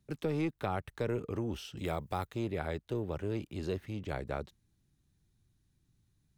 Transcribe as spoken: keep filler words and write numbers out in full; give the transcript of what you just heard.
اگر تۄہہِ کاٹھکر روس یا باقٕے رعایتو ورٲے اضٲفی جائیداد